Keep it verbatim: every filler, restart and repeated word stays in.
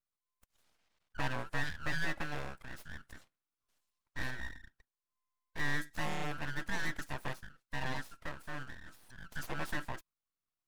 Pero venía con lo siguiente. Esto realmente está fácil, pero esto es fácil.